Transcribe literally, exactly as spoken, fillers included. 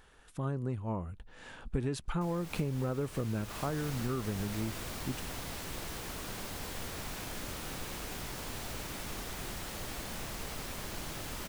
finely hard, but his power came rather from that higher nerve energy which